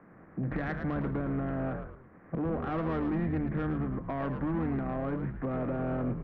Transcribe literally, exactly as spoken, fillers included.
Jack might have been uh, a little out of our league in terms of our brewing knowledge, but um,